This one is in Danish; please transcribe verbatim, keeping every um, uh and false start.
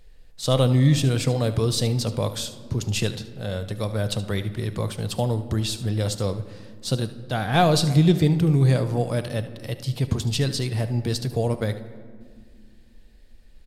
Så er der nye situationer i både Saints og Bucks potentielt. Det kan godt være, at Tom Brady bliver i Bucks, men jeg tror nu, at Brees vælger at stoppe. Så det, der er også et lille vindue nu her, hvor at, at, at de kan potentielt set have den bedste quarterback